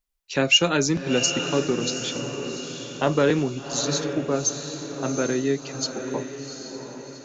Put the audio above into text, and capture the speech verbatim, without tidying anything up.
کفشها از این پلاستیکها درست میشوند. هم برای محیط زیست خوب است، هم برای کسب و کار.